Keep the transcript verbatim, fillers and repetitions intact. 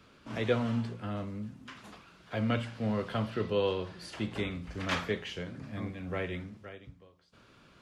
I don't, um, I'm much more comfortable speaking through my fiction and, and writing, writing books.